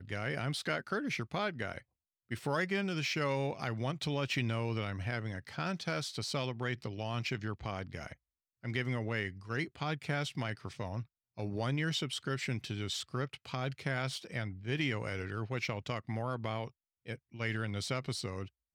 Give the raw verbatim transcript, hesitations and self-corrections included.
Guy. I'm Scott Curtis, your pod guy. Before I get into the show, I want to let you know that I'm having a contest to celebrate the launch of your pod guy. I'm giving away a great podcast microphone, a one-year subscription to the Script podcast and video editor, which I'll talk more about it later in this episode,